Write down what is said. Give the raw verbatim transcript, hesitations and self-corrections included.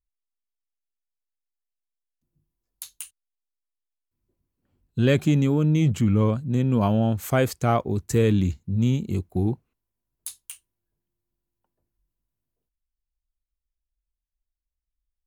Lekki ni ó ní jùlọ nínú àwọn five star hòtẹ́ẹ̀lì ní Èkó.